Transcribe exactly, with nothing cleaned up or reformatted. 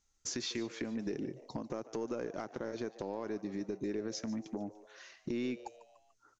assistir o filme dele, contar toda a trajetória de vida dele, vai ser muito bom. E